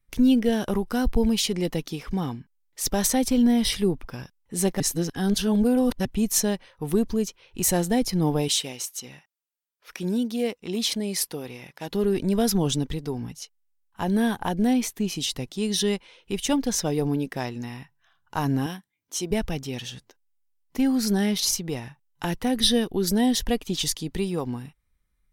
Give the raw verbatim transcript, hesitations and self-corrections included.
Книга «Рука помощи для таких мам». Спасательная шлюпка. Заказ топиться, выплыть и создать новое счастье. В книге личная история, которую невозможно придумать. Она одна из тысяч таких же и в чем-то своем уникальная. Она тебя поддержит. Ты узнаешь себя, а также узнаешь практические приемы.